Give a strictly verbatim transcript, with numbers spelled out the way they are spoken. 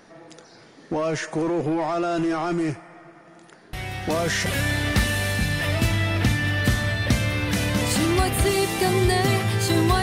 وأشكره على نعمه وأشهد